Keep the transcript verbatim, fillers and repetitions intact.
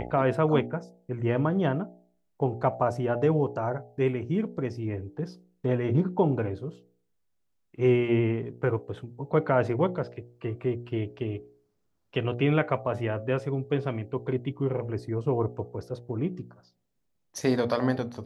cabezas huecas el día de mañana, con capacidad de votar, de elegir presidentes, de elegir congresos, eh, pero pues un poco de cabezas huecas que, que, que, que, que, que no tienen la capacidad de hacer un pensamiento crítico y reflexivo sobre propuestas políticas. Sí, totalmente,